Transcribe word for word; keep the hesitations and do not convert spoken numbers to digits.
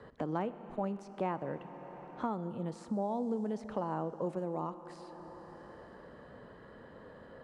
The light points gathered, hung in a small luminous cloud over the rocks.